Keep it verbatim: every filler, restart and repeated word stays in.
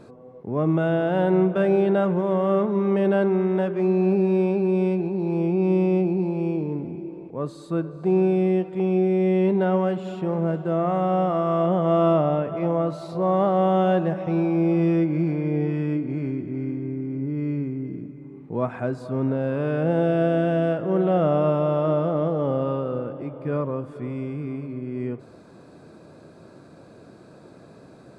ومن بينهم من النبيين والصديقين والشهداء والصالحين وحسن أولئك رفيقا.